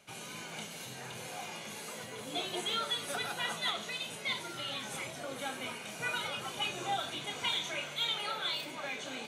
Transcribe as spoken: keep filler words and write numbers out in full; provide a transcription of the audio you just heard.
Navy SEALs and switch personnel train extensively in tactical jumping, providing the capability to penetrate enemy lines virtually.